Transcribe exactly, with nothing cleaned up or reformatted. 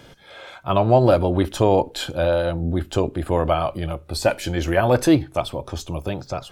And on one level, we've talked um, we've talked before about, you know, perception is reality. That's what a customer thinks. That's